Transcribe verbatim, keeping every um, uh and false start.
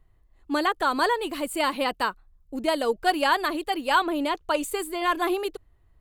मला कामाला निघायचे आहे आता! उद्या लवकर या नाहीतर या महिन्यात पैसेच देणार नाही मी तु